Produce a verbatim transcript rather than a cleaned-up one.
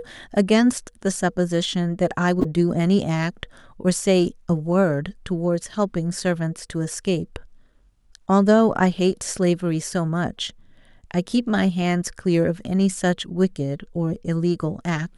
against the supposition that I would do any act or say a word towards helping servants to escape. Although I hate slavery so much, I keep my hands clear of any such wicked or illegal act.